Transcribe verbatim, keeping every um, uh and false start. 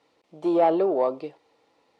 dialog